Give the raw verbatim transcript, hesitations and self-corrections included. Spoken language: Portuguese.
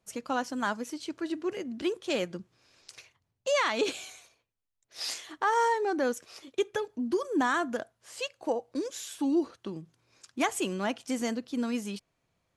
que colecionavam esse tipo de buri- brinquedo. E aí, ai meu Deus. Então, do nada, ficou um surto. E assim, não é que dizendo que não existe